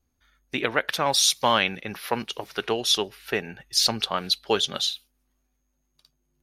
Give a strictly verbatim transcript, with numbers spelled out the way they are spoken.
The erectile spine in front of the dorsal fin is sometimes poisonous.